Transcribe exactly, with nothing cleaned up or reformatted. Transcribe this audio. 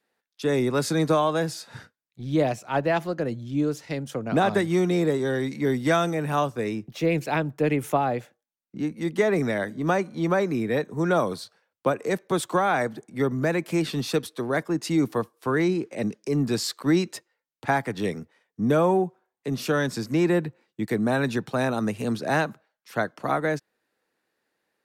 Jay, you listening to all this? Yes, I'm definitely going to use Hims from now Not on. that you need it. You're you're young and healthy. James, I'm thirty-five. You, you're getting there. You might you might need it. Who knows? But if prescribed, your medication ships directly to you for free and in discreet packaging. No insurance is needed. You can manage your plan on the Hims app, track progress,